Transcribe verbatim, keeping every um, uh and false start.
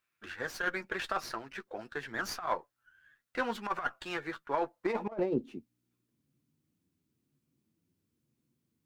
Eles recebem prestação de contas mensal. Temos uma vaquinha virtual permanente.